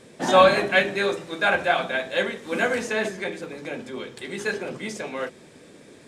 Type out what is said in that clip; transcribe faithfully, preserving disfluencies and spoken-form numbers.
So it, I, it was without a doubt that every whenever he says he's going to do something, he's going to do it. If he says he's going to be somewhere,